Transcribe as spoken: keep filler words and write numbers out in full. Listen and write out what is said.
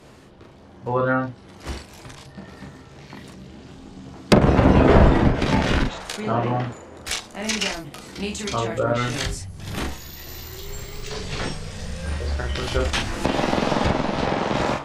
Boa now. Reloading. Enemy down. Need to recharge my shields.